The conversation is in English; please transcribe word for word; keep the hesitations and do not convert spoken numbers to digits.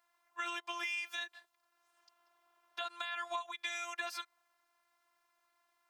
really believe that doesn't matter what we do, doesn't